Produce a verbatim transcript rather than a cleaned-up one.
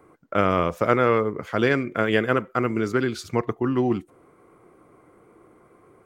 آه فانا حاليا يعني انا انا بالنسبه لي الاستثمار ده كله